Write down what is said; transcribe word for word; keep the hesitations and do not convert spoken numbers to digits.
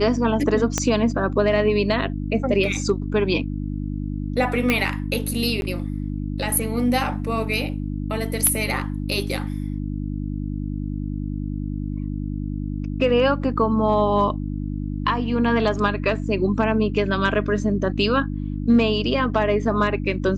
digas con las tres opciones para poder adivinar, estaría okay. súper bien. La primera, equilibrio. La segunda, Vogue. O la tercera, ella. Creo que como hay una de las marcas, según para mí, que es la más representativa, me iría para esa marca, entonces